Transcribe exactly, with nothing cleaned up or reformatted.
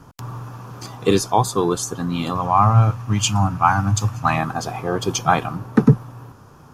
It is also listed in the Illawarra Regional Environmental Plan as a heritage item.